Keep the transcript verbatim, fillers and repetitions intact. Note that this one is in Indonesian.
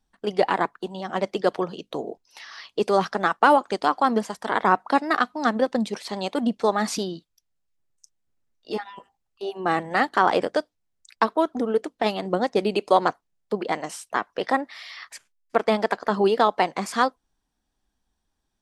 Liga Arab ini yang ada tiga puluh itu. Itulah kenapa waktu itu aku ambil sastra Arab, karena aku ngambil penjurusannya itu diplomasi. Yang dimana kala itu tuh aku dulu tuh pengen banget jadi diplomat, to be honest. Tapi kan seperti yang kita ketahui kalau P N S hal